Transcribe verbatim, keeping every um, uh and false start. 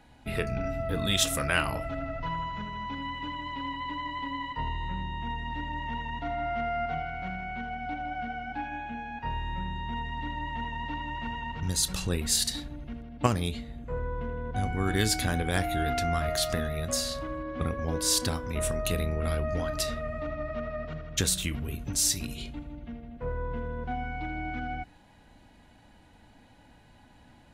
hidden, at least for now. Misplaced. Funny. That word is kind of accurate to my experience, but it won't stop me from getting what I want. Just you wait and see.